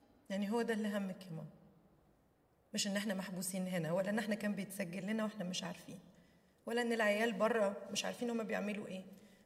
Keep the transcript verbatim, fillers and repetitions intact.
يعني هو ده اللي همك يا ماما؟ مش ان احنا محبوسين هنا، ولا ان احنا كان بيتسجل لنا واحنا مش عارفين، ولا ان العيال بره مش عارفين هما بيعملوا ايه،